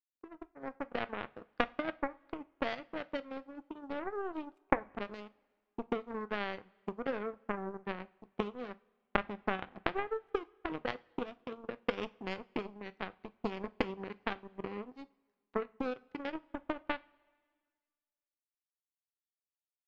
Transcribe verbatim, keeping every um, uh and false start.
Não cobrar nada. Qualquer ponto que espécie, até mesmo entendendo, a gente compra, né? Que seja um lugar de segurança, um lugar que tenha acesso, apesar dos tipos de qualidade que é que ainda tem, né? Tem mercado pequeno, tem mercado grande, porque senão se for